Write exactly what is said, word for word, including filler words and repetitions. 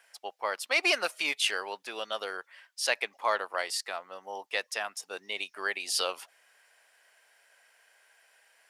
parts. Maybe in the future we'll do another second part of Rice Gum, and we'll get down to the nitty gritties of